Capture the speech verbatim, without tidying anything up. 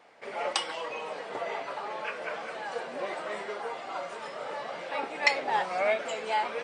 Thank you very much. All right. Yeah.